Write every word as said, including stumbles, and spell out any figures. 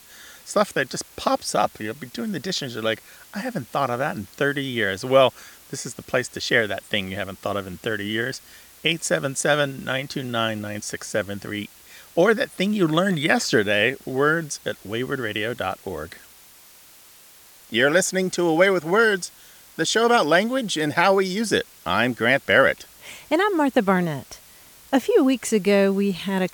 Stuff that just pops up. You'll be doing the dishes, you're like, I haven't thought of that in thirty years. Well, this is the place to share that thing you haven't thought of in thirty years. eight seven seven, nine two nine, nine six seven three. Or that thing you learned yesterday, words at wayward radio dot org. You're listening to A Way with Words, the show about language and how we use it. I'm Grant Barrett. And I'm Martha Barnett. A few weeks ago, we had a